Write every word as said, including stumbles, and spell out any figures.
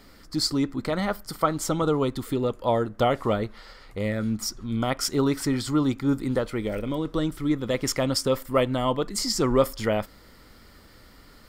to sleep. We kind of have to find some other way to fill up our Darkrai, and Max Elixir is really good in that regard. I'm only playing three, the deck is kind of stuffed right now, but this is a rough draft.